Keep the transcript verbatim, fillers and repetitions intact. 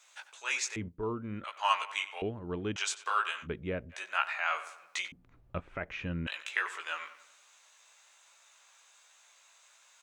placed a burden upon the people, a religious burden, but yet did not have deep affection and care for them.